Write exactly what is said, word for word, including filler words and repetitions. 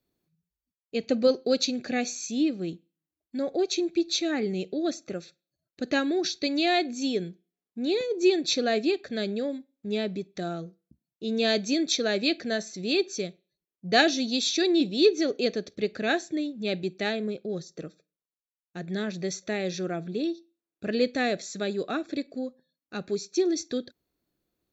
Это был очень красивый, но очень печальный остров, потому что ни один, ни один человек на нем не обитал. И ни один человек на свете даже еще не видел этот прекрасный необитаемый остров. Однажды стая журавлей, пролетая в свою Африку, опустилась тут